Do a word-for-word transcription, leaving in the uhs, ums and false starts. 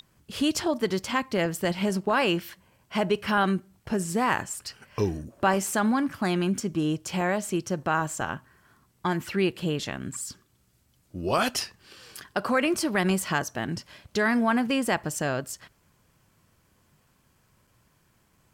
he told the detectives that his wife had become possessed oh. by someone claiming to be Teresita Basa on three occasions. What? According to Remy's husband, during one of these episodes,